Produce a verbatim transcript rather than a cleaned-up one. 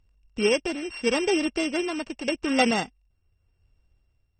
தியேட்டரில் சிறந்த இருக்கைகள் நமக்கு கிடைத்துள்ளன.